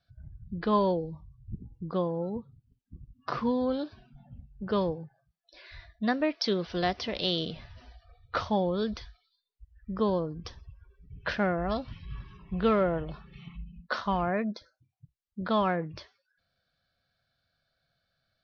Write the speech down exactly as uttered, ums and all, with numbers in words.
go, go, cool, go. Number two for letter A, cold, gold, curl, girl, card, guard.